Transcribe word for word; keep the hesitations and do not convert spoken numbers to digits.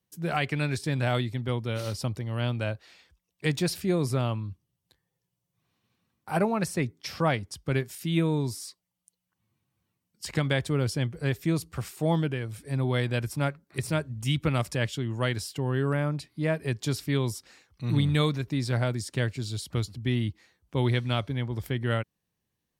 I can understand how you can build a, a something around that. It just feels, um, I don't want to say trite, but it feels, to come back to what I was saying, it feels performative in a way that it's not, it's not deep enough to actually write a story around yet. It just feels, mm-hmm. we know that these are how these characters are supposed to be, but we have not been able to figure out